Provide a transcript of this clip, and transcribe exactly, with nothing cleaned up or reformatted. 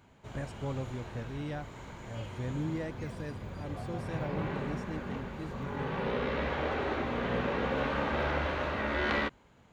best ball of your career. Uh, Veluyeke says, I'm so sad I won't be listening. Can you please give me a call?